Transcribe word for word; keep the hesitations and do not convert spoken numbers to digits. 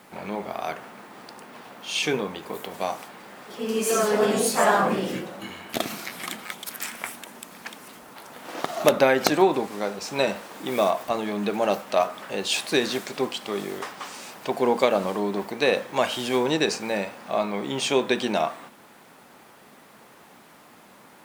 ものがある。主の御言葉。キリストに従い。まあ、第一朗読がですね、今あの読んでもらった出エジプト記というところからの朗読で、まあ、非常にですねあの印象的な